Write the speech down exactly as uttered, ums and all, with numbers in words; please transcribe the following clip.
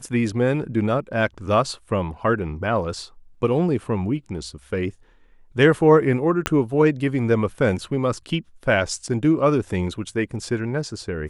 These men do not act thus from hardened malice, but only from weakness of faith. Therefore, in order to avoid giving them offense, we must keep fasts and do other things which they consider necessary.